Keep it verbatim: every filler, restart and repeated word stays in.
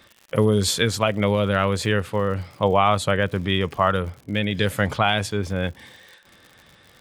It was, it's like no other. I was here for a while, so I got to be a part of many different classes, and